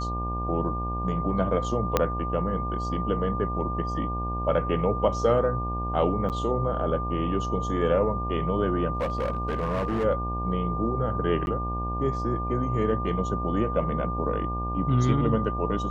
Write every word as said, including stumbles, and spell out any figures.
por ninguna razón prácticamente, simplemente porque sí, para que no pasaran a una zona a la que ellos consideraban que no debían pasar, pero no había ninguna regla que, se, que dijera que no se podía caminar por ahí, y mm. simplemente por eso